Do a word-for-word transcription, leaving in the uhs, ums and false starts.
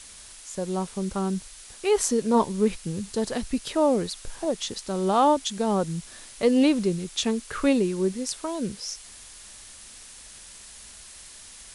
said La Fontaine. "Is it not written that Epicurus purchased a large garden and lived in it tranquilly with his friends?"